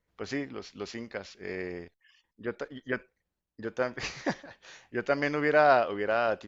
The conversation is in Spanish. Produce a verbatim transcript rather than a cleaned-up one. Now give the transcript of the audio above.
Pues sí, los, los incas. eh, yo, ta- yo, yo, tam- yo también hubiera, hubiera